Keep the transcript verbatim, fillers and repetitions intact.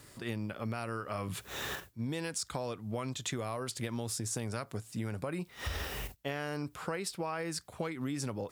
in a matter of minutes, call it one to two hours to get most of these things up with you and a buddy. And priced wise, quite reasonable.